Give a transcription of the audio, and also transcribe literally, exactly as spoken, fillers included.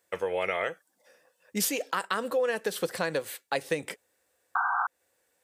number one are? You see, I, I'm going at this with kind of, I think,